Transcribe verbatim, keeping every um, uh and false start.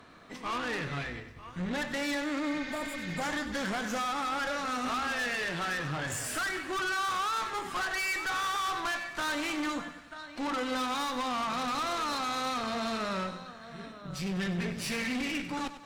हाय हाय मेरे अंदर दर्द हजारा हाय हाय हाय सही गुलाम फरीदा मैं ताहिनु कुरलावा जिन्हें बिछड़ी को